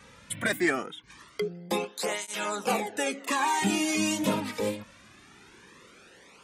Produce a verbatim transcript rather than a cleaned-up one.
Precios. Quiero darte cariño.